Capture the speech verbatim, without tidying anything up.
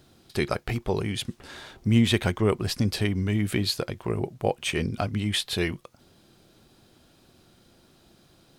do, like people whose music I grew up listening to, movies that I grew up watching. I'm used to